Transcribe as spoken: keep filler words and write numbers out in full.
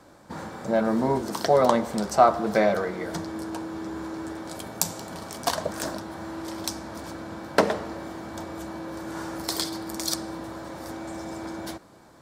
And then remove the foiling from the top of the battery here.